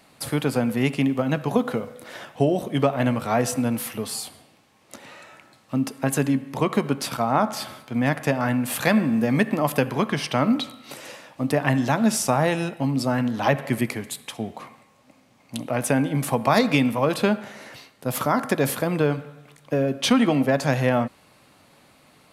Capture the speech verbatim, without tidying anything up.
führte sein Weg ihn über eine Brücke, hoch über einem reißenden Fluss. Und als er die Brücke betrat, bemerkte er einen Fremden, der mitten auf der Brücke stand und der ein langes Seil um seinen Leib gewickelt trug. Und als er an ihm vorbeigehen wollte, da fragte der Fremde, äh, Entschuldigung, werter Herr,